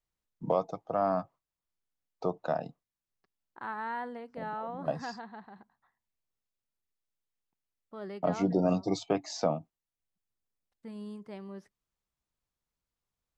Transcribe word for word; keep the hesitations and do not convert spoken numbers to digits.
Bota pra tocar aí. Ah, É bom legal. demais. Pô, legal, Ajuda na legal. introspecção. Sim, tem música.